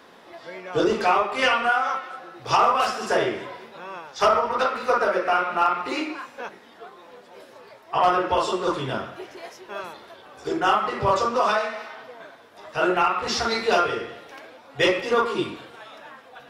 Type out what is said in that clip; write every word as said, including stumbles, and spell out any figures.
যদি কাউকে আমরা ভালোবাসতে চাই সর্বপ্রথম কি করতে হবে, তার নামটি আমাদের পছন্দ কিনা। যদি নামটি পছন্দ হয় তাহলে নামটির সঙ্গে কি হবে, ব্যক্তিরও কি